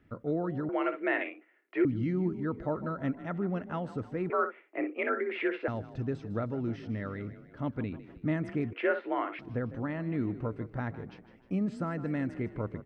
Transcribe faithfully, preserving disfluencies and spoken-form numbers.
or you're one of many, do you, your partner, and everyone else a favor and introduce yourself to this revolutionary company. Manscaped just launched their brand new Perfect Package. Inside the Manscaped Perfect